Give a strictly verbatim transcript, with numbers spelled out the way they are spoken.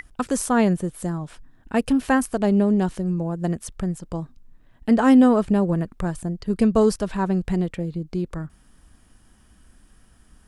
Of the science itself, I confess that I know nothing more than its principle, and I know of no one at present who can boast of having penetrated deeper.